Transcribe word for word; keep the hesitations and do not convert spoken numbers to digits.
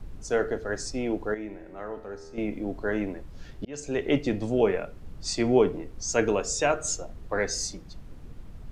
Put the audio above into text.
Церковь России и Украины, народ России и Украины. Если эти двое сегодня согласятся просить,